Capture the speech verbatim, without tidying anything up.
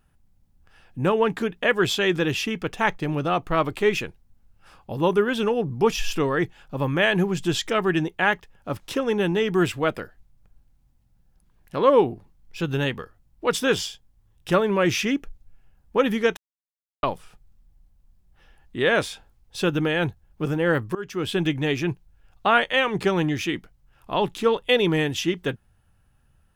No one could ever say that a sheep attacked him without provocation, although there is an old bush story of a man who was discovered in the act of killing a neighbor's wether. "Hello," said the neighbor. "What's this? Killing my sheep? What have you got to say yourself?" "Yes," said the man, with an air of virtuous indignation, "I am killing your sheep. I'll kill any man's sheep that